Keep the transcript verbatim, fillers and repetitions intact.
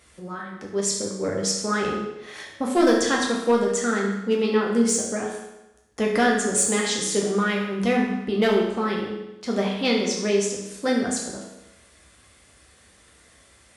Flying, the whispered word is flying. Before the touch, before the time, we may not lose a breath. Their guns will smash us to the mire, and there will be no replying, till the hand is raised and flameless for the